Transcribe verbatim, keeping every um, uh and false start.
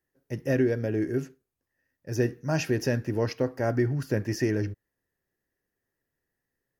egy erőemelő öv, ez egy másfél centi vastag, kb. húsz centi széles